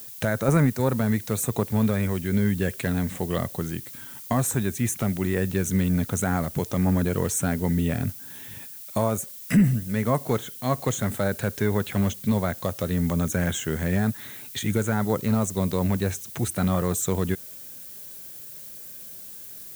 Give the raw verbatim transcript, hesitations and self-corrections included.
Tehát az, amit Orbán Viktor szokott mondani, hogy ő nőügyekkel nem foglalkozik, az, hogy az isztambuli egyezménynek az állapota ma Magyarországon milyen, az még akkor, akkor sem felthető, hogyha most Novák Katalin van az első helyen, és igazából én azt gondolom, hogy ez pusztán arról szól, hogy